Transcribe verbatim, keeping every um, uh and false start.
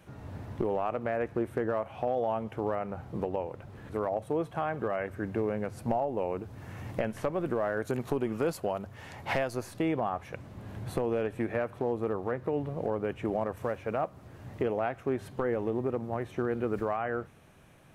It will automatically figure out how long to run the load. There also is time dry if you're doing a small load, and some of the dryers, including this one, has a steam option, so that if you have clothes that are wrinkled or that you want to freshen up, it'll actually spray a little bit of moisture into the dryer.